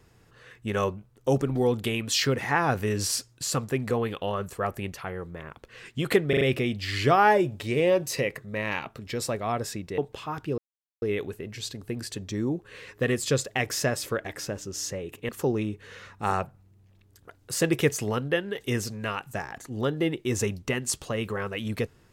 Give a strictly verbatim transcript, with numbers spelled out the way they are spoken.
you know, open world games should have is something going on throughout the entire map. You can make a gigantic map, just like Odyssey did, populate it with interesting things to do, that it's just excess for excess's sake. And fully, uh, Syndicate's London is not that. London is a dense playground that you get